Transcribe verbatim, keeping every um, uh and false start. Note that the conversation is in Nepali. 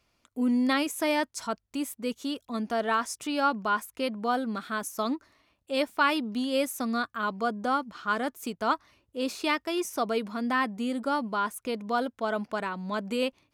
उन्नाइस सय छत्तिसदेखि अन्तर्राष्ट्रिय बास्केटबल महासङ्घ, एफआइबिएसँग आबद्ध, भारतसित एसियाकै सबैभन्दा दीर्घ बास्केटबल परम्परामध्ये